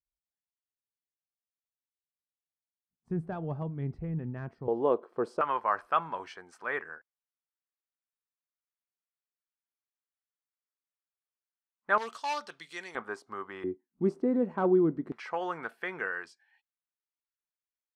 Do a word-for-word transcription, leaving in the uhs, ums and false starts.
since that will help maintain a natural look for some of our thumb motions later. Now recall at the beginning of this movie, we stated how we would be controlling the fingers